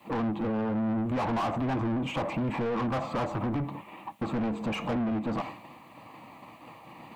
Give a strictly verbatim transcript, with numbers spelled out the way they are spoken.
und ähm, wie auch immer, also die ganzen Stative und was es alles dafür gibt, das würde jetzt zersprengen, wenn ich das